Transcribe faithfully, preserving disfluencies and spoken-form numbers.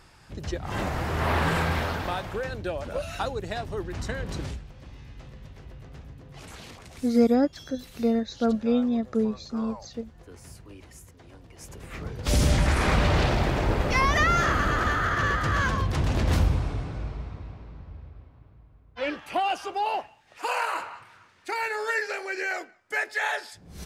the job. My granddaughter, I would have her return to me. Зарядка для расслабления поясницы. Impossible! Ha! Trying to reason with you, bitches!